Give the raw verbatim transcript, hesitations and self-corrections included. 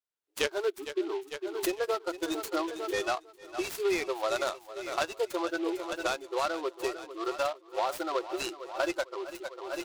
జగన జుట్టును చిన్నగా కత్తిరించడం లేదా తీసివేయడం వలన అధిక చెమటను దాని ద్వారా వచ్చే దురద వాసన వంటివి అరికట్టవచ్చు.